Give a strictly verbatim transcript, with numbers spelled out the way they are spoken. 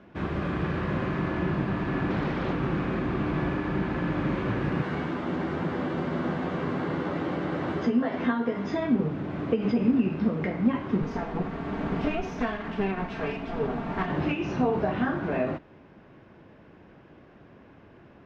請勿靠近車門，並請沿途緊握扶手。Please stand clear of train door and please hold the handrail.